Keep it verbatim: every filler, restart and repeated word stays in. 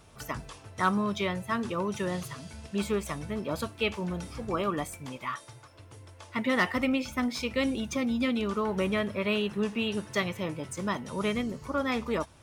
상, 나무주연상, 여우조연상, 미술상 등 여섯 개 부문 후보에 올랐습니다. 한편 아카데미 시상식은 이천이 년 이후로 매년 엘에이 돌비 극장에서 열렸지만 올해는 코로나십구